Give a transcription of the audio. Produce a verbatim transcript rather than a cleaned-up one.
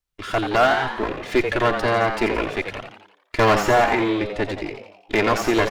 الخلاق الفكرة تلو الفكرة كوسائل للتجديد لنصل